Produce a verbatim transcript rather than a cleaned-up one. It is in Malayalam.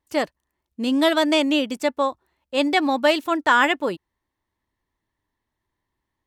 സിസ്റ്റർ, നിങ്ങൾ വന്ന് എന്നെ ഇടിച്ചപ്പോ എൻറെ മൊബൈൽ ഫോൺ താഴെ പോയി .